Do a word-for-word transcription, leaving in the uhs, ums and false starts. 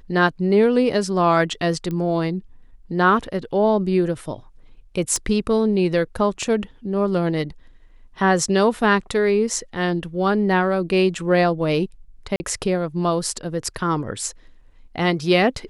not nearly as large as Des Moines, not at all beautiful, its people neither cultured nor learned, has no factories, and one narrow-gauge railway takes care of most of its commerce. And yet